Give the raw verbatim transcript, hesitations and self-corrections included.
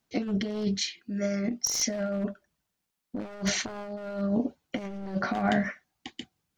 engagement, so we'll follow in the car.